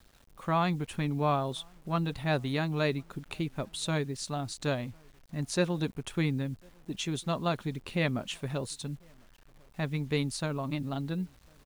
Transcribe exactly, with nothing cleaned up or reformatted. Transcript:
crying between whiles, wondered how the young lady could keep up so this last day, and settled it between them that she was not likely to care much for Helston, having been so long in London.